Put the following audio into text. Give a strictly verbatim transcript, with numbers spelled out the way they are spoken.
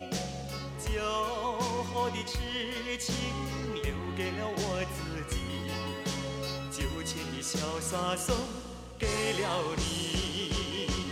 酒后的痴情留给了我自己，酒前的潇洒送给了你。